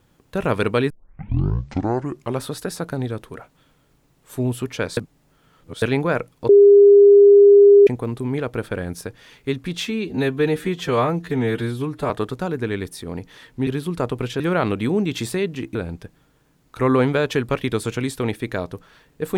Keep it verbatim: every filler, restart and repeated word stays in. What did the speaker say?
terrà verbalizzare alla sua stessa candidatura. Fu un successo. Berlinguer ottenne cinquantunomila preferenze e il P C ne beneficiò anche nel risultato totale delle elezioni. Il risultato precedente di undici seggi. Crollò invece il Partito Socialista Unificato e fu